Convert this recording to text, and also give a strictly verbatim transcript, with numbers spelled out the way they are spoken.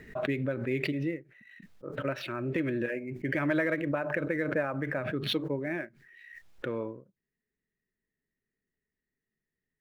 आप भी एक बार देख लीजिए तो थोड़ा शांति मिल जाएगी, क्योंकि हमें लग रहा है कि बात करते करते आप भी काफी उत्सुक हो गए हैं। तो